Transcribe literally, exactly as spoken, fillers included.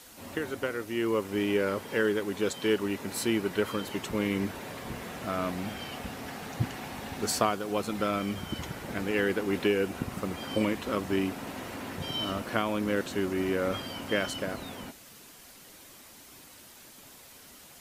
Here's a better view of the uh, area that we just did, where you can see the difference between um, the side that wasn't done and the area that we did, from the point of the uh, cowling there to the uh, gas cap.